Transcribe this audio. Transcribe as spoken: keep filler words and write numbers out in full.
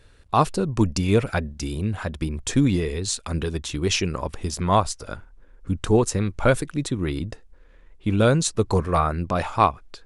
After Budīr ad-Dīn had been two years under the tuition of his master, who taught him perfectly to read, he learns the Quran by heart.